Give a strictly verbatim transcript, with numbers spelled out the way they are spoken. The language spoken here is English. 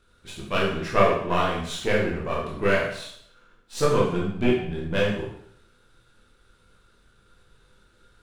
is to find the trout lying scattered about the grass, some of them bitten and mangled.